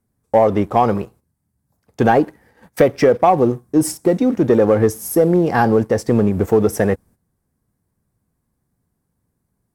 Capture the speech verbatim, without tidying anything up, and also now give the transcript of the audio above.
or the economy. Tonight, Fed Chair Powell is scheduled to deliver his semi-annual testimony before the Senate.